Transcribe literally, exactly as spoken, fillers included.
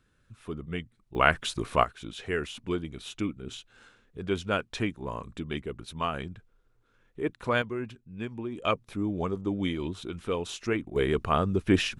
For the mink lacks the fox's hair-splitting astuteness, and does not take long to make up its mind. It clambered nimbly up through one of the wheels and fell straightway upon the fish